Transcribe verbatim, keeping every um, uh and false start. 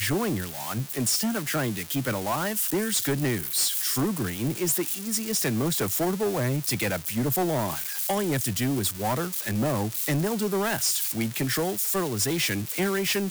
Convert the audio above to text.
enjoying your lawn instead of trying to keep it alive? There's good news. TruGreen is the easiest and most affordable way to get a beautiful lawn. All you have to do is water and mow, and they'll do the rest. Weed control, fertilization, aeration,